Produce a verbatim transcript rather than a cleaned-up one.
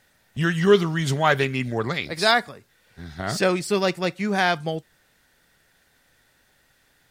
You're you're the reason why they need more lanes. Exactly. Uh-huh. So so like like you have multiple